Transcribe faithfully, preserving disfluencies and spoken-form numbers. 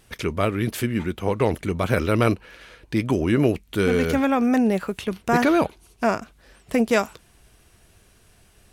klubbar. Det är inte förbjudet att ha damklubbar heller, men det går ju mot... Men vi kan väl ha människoklubbar? Det kan vi ha. Ja, tänker jag.